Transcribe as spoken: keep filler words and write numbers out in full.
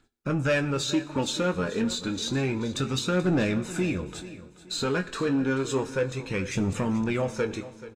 and then the S Q L Server instance name into the server name field. Select Windows Authentication from the Authentic